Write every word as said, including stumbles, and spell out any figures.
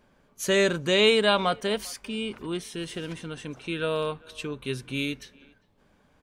Cerdeira Matewski, łysy siedemdziesiąt osiem kilo, kciuk jest git.